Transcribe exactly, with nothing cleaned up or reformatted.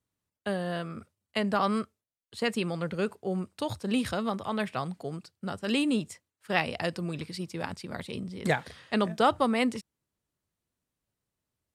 Um, en dan zet hij hem onder druk om toch te liegen. Want anders dan komt Nathalie niet vrij uit de moeilijke situatie waar ze in zit. Ja. En op dat moment is